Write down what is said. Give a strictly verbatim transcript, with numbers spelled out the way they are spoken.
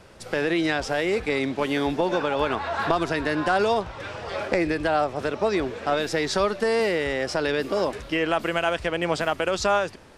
Pedriñas ahí que impoñen un pouco, pero bueno, vamos a intentalo e intentar facer podium, a ver se hai sorte e sale ben todo. Aquí é a primeira vez que venimos en A Perosa.